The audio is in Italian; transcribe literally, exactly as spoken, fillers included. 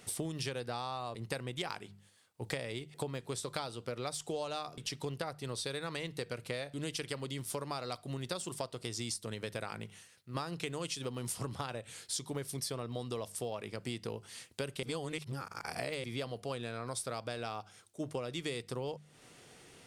fungere da intermediari. Ok? Come questo caso per la scuola, ci contattino serenamente, perché noi cerchiamo di informare la comunità sul fatto che esistono i veterani, ma anche noi ci dobbiamo informare su come funziona il mondo là fuori, capito? Perché viviamo poi nella nostra bella cupola di vetro